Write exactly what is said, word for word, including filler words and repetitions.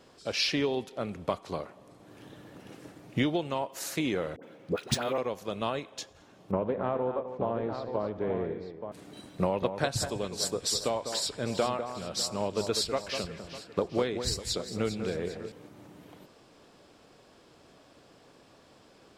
a shield and buckler. You will not fear the terror of the night, nor the arrow that flies by day, nor the pestilence that stalks in darkness, nor the destruction that wastes at noonday.